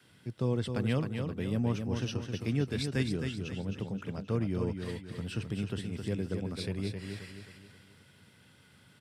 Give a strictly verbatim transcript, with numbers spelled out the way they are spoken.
Escritor español, español veíamos, veíamos pues esos pequeños destellos de su momento con Crematorio, con esos pinitos iniciales de alguna serie.